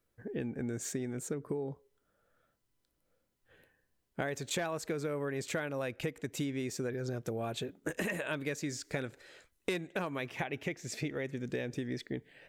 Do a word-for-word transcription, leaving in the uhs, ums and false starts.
in, in this scene. That's so cool. All right, so Chalice goes over and he's trying to like kick the T V so that he doesn't have to watch it. I guess he's kind of in. Oh my God, he kicks his feet right through the damn T V screen.